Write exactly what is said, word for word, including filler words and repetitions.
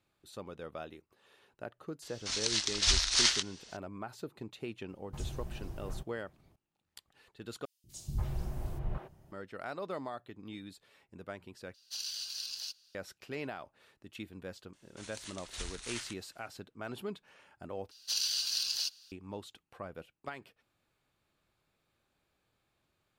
some of their value. That could set a very dangerous precedent and a massive contagion or disruption elsewhere. To discuss merger and other market news in the banking sector, yes, Clénow, the Chief Invest- Investment Officer with Aesius Asset Management and author of the Most Private Bank.